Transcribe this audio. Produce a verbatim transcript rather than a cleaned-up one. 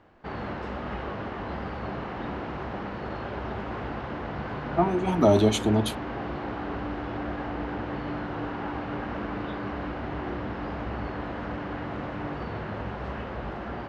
Ah, é verdade, acho que eu não tinha.